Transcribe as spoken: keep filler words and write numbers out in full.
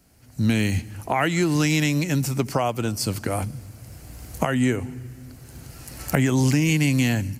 me. Are you leaning into the providence of God? Are you? Are you leaning in?